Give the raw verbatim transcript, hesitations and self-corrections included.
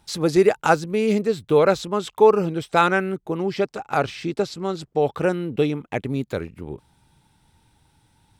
وزیر اعظم ہٕنٛدِس دورَس منٛز کوٚر ہندوستانن کنۄہ شیتھ تہٕ ارشیٖتھ تھَس منٛز پوکھرن دوٚیِم ایٹمی تجربہٕ۔